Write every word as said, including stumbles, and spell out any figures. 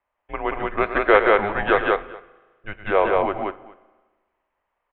มันวันหยุดราชการรู้หรือยังหยุดยาวด้วย